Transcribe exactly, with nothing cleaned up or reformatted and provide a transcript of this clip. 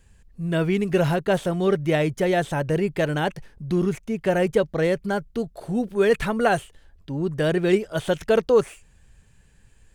नवीन ग्राहकासमोर द्यायच्या या सादरीकरणात दुरुस्ती करायच्या प्रयत्नात तू खूप वेळ थांबलास. तू दर वेळी असंच करतोस.